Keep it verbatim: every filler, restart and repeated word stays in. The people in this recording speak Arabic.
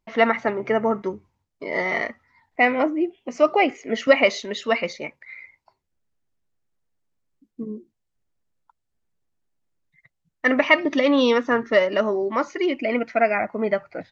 افلام احسن من كده برضو. آه، فاهم قصدي؟ بس هو كويس، مش وحش مش وحش يعني. مم. انا بحب تلاقيني مثلا في، لو هو مصري تلاقيني بتفرج على كوميدي اكتر.